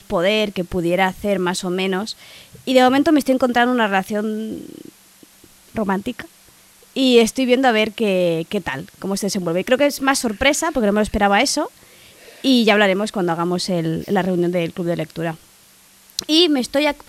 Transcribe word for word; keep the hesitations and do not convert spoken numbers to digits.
poder que pudiera hacer más o menos. Y de momento me estoy encontrando una relación romántica. Y estoy viendo a ver qué, qué tal, cómo se desenvuelve. Creo que es más sorpresa, porque no me lo esperaba eso. Y ya hablaremos cuando hagamos el, la reunión del club de lectura. Y me estoy